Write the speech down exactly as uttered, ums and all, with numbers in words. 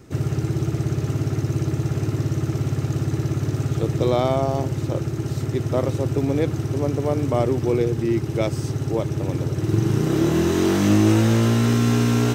Setelah sekitar satu menit teman-teman baru boleh digas kuat teman-teman.